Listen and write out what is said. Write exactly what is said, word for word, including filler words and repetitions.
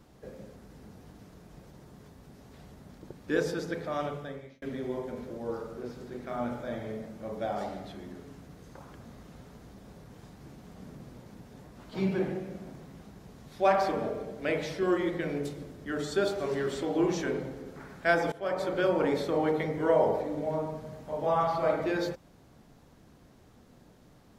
This is the kind of thing you should be looking for. This is the kind of thing of value to you. Keep it flexible. Make sure you can, your system, your solution has the flexibility so it can grow. If you want a box like this,